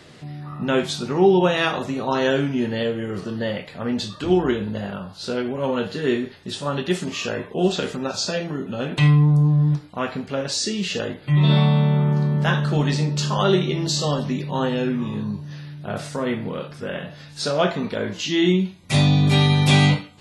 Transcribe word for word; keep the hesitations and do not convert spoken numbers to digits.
notes that are all the way out of the Ionian area of the neck. I'm into Dorian now, so what I want to do is find a different shape. Also from that same root note, I can play a C shape. That chord is entirely inside the Ionian uh, framework there. So I can go G,